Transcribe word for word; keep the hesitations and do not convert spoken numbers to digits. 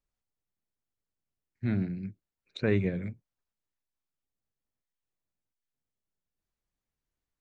हम्म। सही कह रहे हो।